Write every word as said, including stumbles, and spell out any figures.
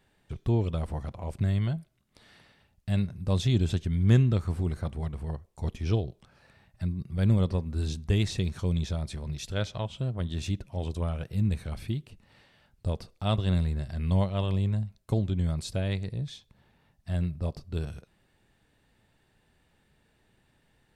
receptoren daarvoor gaat afnemen. En dan zie je dus dat je minder gevoelig gaat worden voor cortisol. En wij noemen dat dan de desynchronisatie van die stressassen. Want je ziet als het ware in de grafiek dat adrenaline en noradrenaline continu aan het stijgen is. En dat de